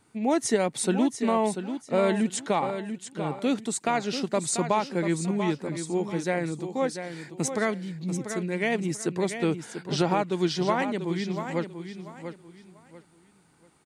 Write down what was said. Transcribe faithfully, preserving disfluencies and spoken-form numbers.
Емоція абсолютно, абсолютно людська. людська. Той, хто скаже, що там собака ревнує там свого хазяїна до когось, насправді ні, це не ревність, це просто жага до виживання, бо він